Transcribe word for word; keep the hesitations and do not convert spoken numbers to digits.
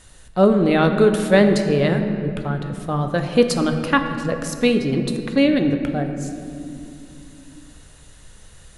"Only our good friend here," replied her father, "hit on a capital expedient for clearing the place."